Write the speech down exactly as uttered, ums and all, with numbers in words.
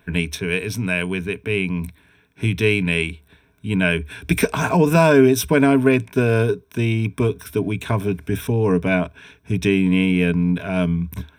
to it, isn't there, with it being Houdini, you know, because although it's when I read the the book that we covered before about Houdini and um,